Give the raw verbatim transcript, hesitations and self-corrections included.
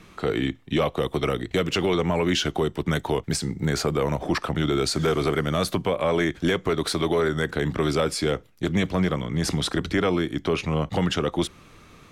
i jako, jako dragi. Ja bi čak volio da malo više koji put neko, mislim, nije sada ono huškam ljude da se deru za vrijeme nastupa, ali lijepo je dok se dogodi neka improvizacija, jer nije planirano, nismo skriptirali i točno komičar ako